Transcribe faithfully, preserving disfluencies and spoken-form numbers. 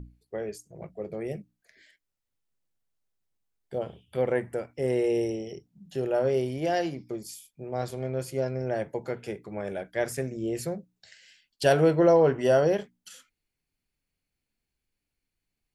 Pues no me acuerdo bien. Co- correcto. Eh, yo la veía y pues más o menos iban en la época que como de la cárcel y eso. Ya luego la volví a ver.